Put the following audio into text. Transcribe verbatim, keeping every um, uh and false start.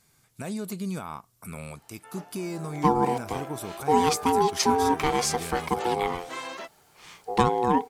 内容的にはあのテック系の有名なそれこそ開発者としての人がいるので、